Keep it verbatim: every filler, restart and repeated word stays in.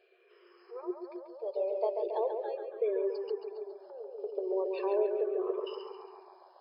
Most consider that the Alpine Spins would be improved with a more powerful model.